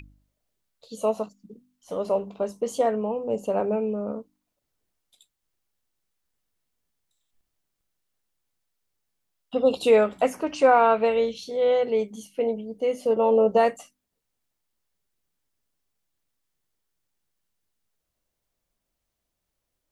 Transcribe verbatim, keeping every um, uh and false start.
qui sont sortis. Ils se ressemblent pas spécialement, mais c'est la même. euh, Préfecture. Est-ce que tu as vérifié les disponibilités selon nos dates?